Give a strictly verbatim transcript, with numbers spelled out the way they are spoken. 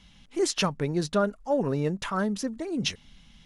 His jumping is done only in times of danger.